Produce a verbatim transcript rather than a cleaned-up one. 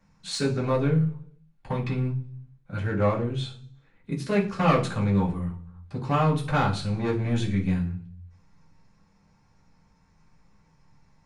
said the mother, pointing at her daughters. "It's like clouds coming over. The clouds pass and we have music again."